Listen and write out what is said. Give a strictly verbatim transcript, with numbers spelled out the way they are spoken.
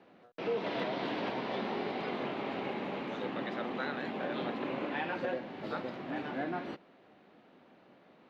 Pakai sarung tangan ya, saya enak. Enak.